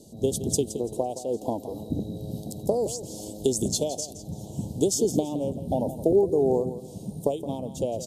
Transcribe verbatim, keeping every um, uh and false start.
this particular Class A pumper. First is the chassis. This is mounted on a four-door Freightliner chassis.